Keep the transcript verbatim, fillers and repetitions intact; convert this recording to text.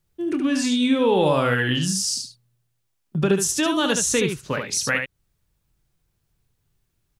It was yours. But it's still not a safe place, right?